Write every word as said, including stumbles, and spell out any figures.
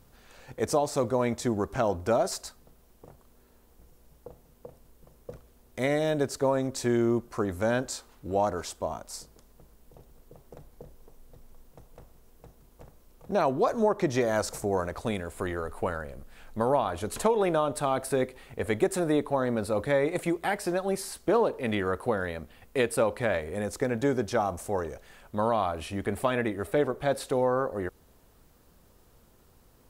It's also going to repel dust, and it's going to prevent water spots. Now, what more could you ask for in a cleaner for your aquarium? Mirage, it's totally non-toxic. If it gets into the aquarium, it's okay. If you accidentally spill it into your aquarium, it's okay, and it's going to do the job for you. Mirage, you can find it at your favorite pet store or your